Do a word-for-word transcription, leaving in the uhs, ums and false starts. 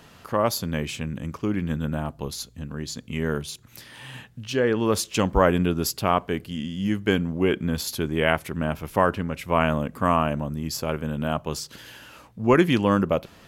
across the nation, including Indianapolis, in recent years. Jay, let's jump right into this topic. You've been witness to the aftermath of far too much violent crime on the east side of Indianapolis. What have you learned about